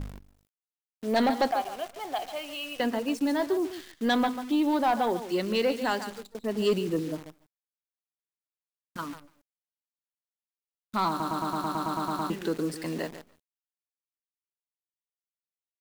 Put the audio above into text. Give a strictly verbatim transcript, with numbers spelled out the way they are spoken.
नमक बता रही हूँ ना इसमें, शायद ये रीजन था कि इसमें ना तुम नमक की वो ज्यादा होती है, मेरे ख्याल से तो शायद ये रीजन था। हाँ हाँ हाँ, तो तुम इसके अंदर